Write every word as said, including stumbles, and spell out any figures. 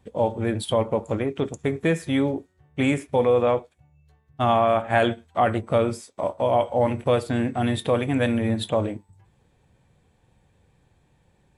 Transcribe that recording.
or install properly. To, to fix this, you please follow the uh, help articles uh, on first uninstalling and then reinstalling.